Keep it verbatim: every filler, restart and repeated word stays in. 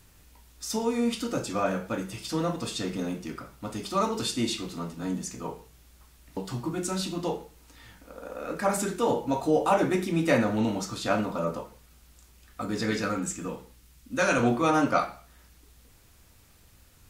そういう人たちはやっぱり適当なことしちゃいけないっていうか、まあ、適当なことしていい仕事なんてないんですけど、特別な仕事からすると、まあ、こうあるべきみたいなものも少しあるのかなと。あ、ぐちゃぐちゃなんですけど、だから僕はなんか